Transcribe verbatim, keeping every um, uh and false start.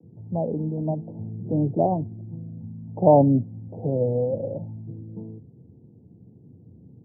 mà ingniman tinglang kon ke